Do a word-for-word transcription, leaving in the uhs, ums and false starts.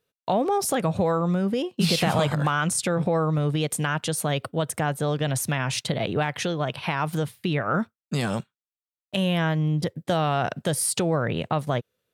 almost like a horror movie. You get sure. that like monster horror movie. It's not just like, what's Godzilla going to smash today? You actually like have the fear. Yeah. And the the story of like